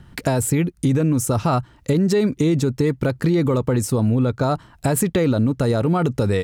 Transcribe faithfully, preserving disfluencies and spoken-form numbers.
Acid ಇದನ್ನು ಸಹ enzyme A ಜೊತೆ ಪ್ರಕ್ರಿಯೆಗೊಳಪಡಿಸುವ ಮೂಲಕ ಅಸಿಟೈಲ್ ಅನ್ನು ತಯಾರು ಮಾಡುತ್ತದೆ.